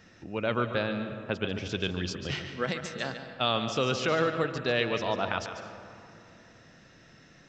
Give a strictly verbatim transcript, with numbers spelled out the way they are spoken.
whatever Ben has been interested in recently. Right, yeah. Um, so the show I recorded today was all about Haskell.